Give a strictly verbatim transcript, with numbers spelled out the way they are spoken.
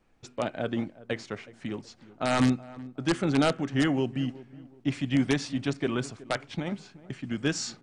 by adding extra fields. Um, the difference in output here will be, if you do this, you just get a list of package names. If you do this,